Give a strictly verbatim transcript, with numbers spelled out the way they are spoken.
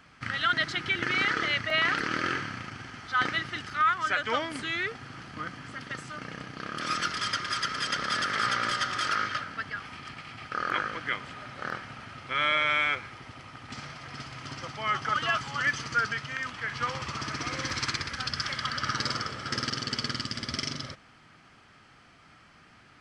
Mais là, on a checké l'huile, elle est belle. J'ai enlevé le filtreur, on l'a tordu. Ouais. Ça fait ça. Pas de gaz. Non, pas de gaz. Euh... T'as pas un cutter switch ou un béquille ou quelque chose?